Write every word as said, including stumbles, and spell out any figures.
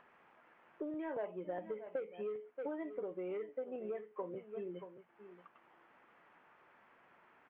Una variedad de especies pueden proveer semillas comestibles.